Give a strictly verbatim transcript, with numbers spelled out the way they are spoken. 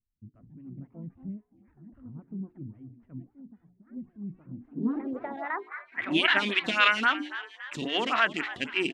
तस्मिन् प्रकोष्ठे स्थातुमपि नैच्छम् येषां विचाराणां चोरः तिष्ठति